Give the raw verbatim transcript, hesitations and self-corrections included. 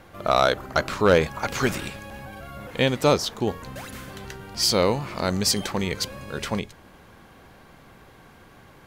I, I pray. I prithee. And it does. Cool. So, I'm missing twenty, exp or twenty